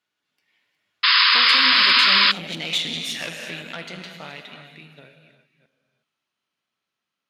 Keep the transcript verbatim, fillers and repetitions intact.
fourteen other chain combinations have been identified in vivo.